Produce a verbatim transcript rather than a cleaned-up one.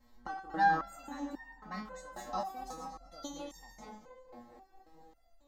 Microsoft Office dos mil setze.